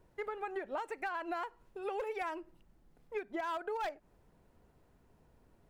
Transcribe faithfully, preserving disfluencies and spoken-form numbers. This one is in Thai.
นี่เป็นวันหยุดราชการนะรู้หรือยังหยุดยาวด้วย